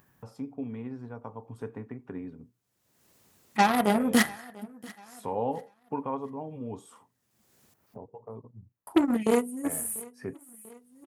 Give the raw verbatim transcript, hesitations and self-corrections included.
cinco meses já estava com setenta e três. Caramba! Só por causa do almoço. Só por causa do... Cinco meses. É,